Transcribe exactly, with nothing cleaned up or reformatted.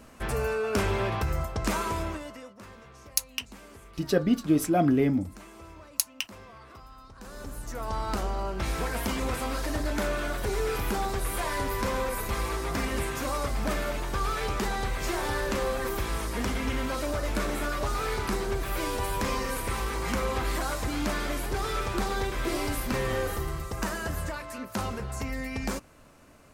Teacher Beat Jo Islam Lemo.